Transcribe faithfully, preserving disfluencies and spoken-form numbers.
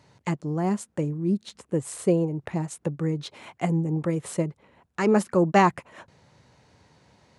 At last they reached the Seine and passed the bridge, and then Braith said, "I must go back."